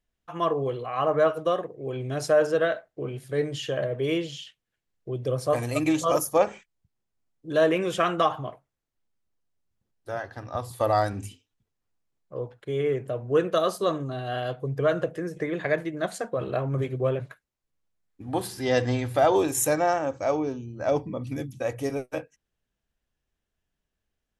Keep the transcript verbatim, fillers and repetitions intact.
احمر والعربي اخضر والماس ازرق والفرنش بيج كان والدراسات الانجليش اصفر. اصفر. لا الانجليش عندي احمر. ده كان اصفر عندي. اوكي طب وانت اصلا آه، كنت بقى انت بتنزل تجيب الحاجات دي بنفسك ولا هم بيجيبوها لك؟ بص يعني في اول السنه، في اول اول ما بنبدا كده